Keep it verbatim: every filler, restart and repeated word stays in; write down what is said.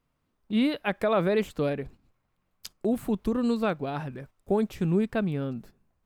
E aquela velha história. O futuro nos aguarda. Continue caminhando.